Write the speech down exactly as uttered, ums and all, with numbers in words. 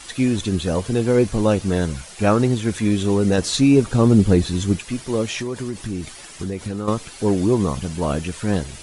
excused himself in a very polite manner, drowning his refusal in that sea of commonplaces which people are sure to repeat when they cannot or will not oblige a friend.